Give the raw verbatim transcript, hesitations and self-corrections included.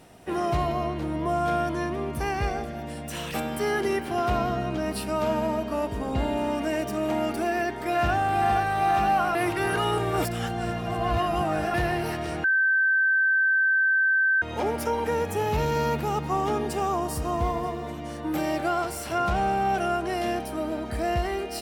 너무 많은데 달이 뜬 이 밤에 적어 보내도 될까? 온통 그대가 번져서 내가 사랑해도 괜찮아.